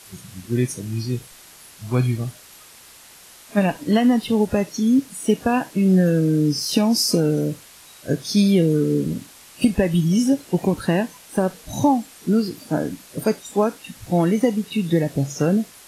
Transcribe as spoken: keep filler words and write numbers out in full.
rigoler, s'amuser. On boit du vin. Voilà, la naturopathie, c'est pas une euh, science euh, qui euh, culpabilise, au contraire, ça prend nos, enfin, en fait, toi, tu prends les habitudes de la personne